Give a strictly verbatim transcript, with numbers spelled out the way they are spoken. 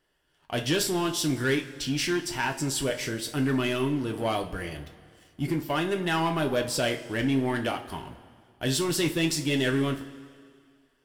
I just launched some great t-shirts, hats, and sweatshirts under my own Live Wild brand. You can find them now on my website, remy warren dot com. I just want to say thanks again, everyone.